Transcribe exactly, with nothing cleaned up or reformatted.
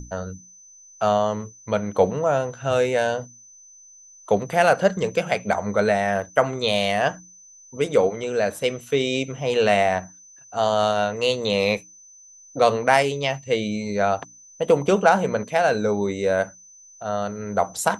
Ờ, ờ, mình cũng ờ, hơi ờ, cũng khá là thích những cái hoạt động gọi là trong nhà á. Ví dụ như là xem phim hay là ờ, nghe nhạc. Gần đây nha thì ờ, nói chung trước đó thì mình khá là lười ờ, ờ, đọc sách